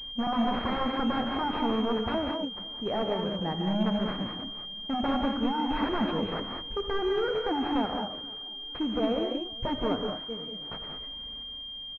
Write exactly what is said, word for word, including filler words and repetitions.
While the fairy about pottery was great, the other was magnificent. And by the grand images, people amused themselves. Today, that works.